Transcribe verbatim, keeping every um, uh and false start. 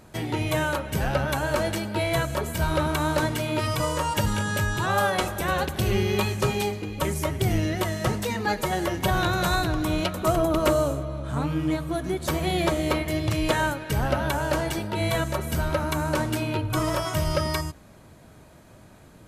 छेड़ लिया प्यार के अफसाने को।